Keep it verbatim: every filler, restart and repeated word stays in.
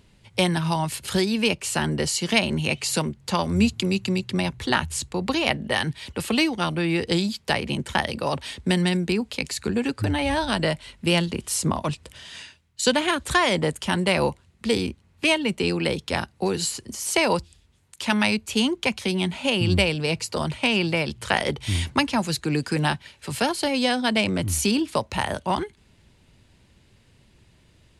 än att ha en friväxande syrenhäck som tar mycket, mycket, mycket mer plats på bredden. Då förlorar du ju yta i din trädgård. Men med en bokhäck skulle du kunna göra det väldigt smalt. Så det här trädet kan då bli väldigt olika, och så kan man ju tänka kring en hel del växter, en hel del träd. Mm. Man kanske skulle kunna för sig att göra det med ett silverpäron.